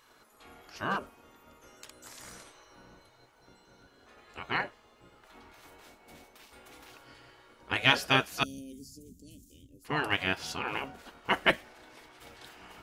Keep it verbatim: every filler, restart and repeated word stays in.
Sure. Okay. I guess that's uh, form, I guess. I don't know. Alright.